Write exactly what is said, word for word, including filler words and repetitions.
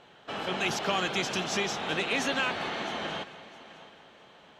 from this kind of distances, and it is an act.